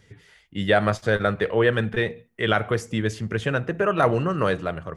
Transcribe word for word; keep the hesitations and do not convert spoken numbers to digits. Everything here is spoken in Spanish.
y ya más adelante, obviamente el arco de Steve es impresionante, pero la uno no es la mejor